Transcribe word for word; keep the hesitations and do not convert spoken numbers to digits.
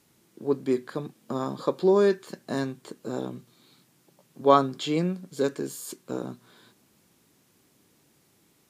would be uh, haploid, and um, one gene that is uh,